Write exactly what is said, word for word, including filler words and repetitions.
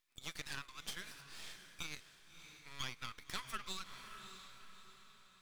you can handle the truth. It might not be comfortable.